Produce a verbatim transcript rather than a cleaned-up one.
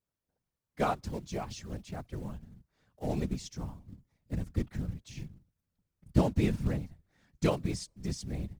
God told Joshua in chapter one, only be strong and of good courage. Don't be afraid. Don't be dismayed.